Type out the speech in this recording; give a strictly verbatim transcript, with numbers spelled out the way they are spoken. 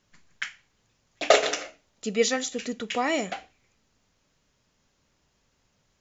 тебе жаль что ты тупая